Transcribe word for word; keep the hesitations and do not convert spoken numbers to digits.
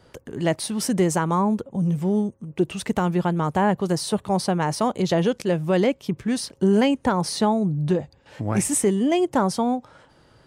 Là-dessus aussi, des amendes au niveau de tout ce qui est environnemental à cause de la surconsommation. Et j'ajoute le volet qui est plus l'intention de. Ouais. Ici, c'est l'intention